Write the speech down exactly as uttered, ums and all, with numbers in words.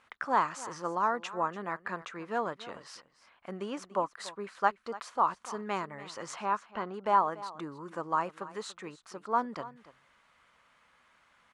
Class is a large one in our country villages, and these books reflect its thoughts and manners as halfpenny ballads do the life of the streets of London.